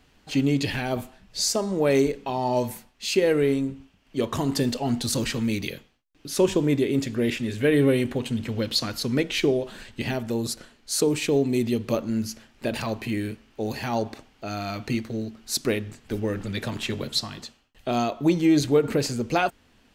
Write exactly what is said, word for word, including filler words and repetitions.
You need to have some way of sharing your content onto social media. Social media integration is very, very important in your website. So make sure you have those social media buttons that help you or help uh, people spread the word when they come to your website. Uh, we use WordPress as the platform.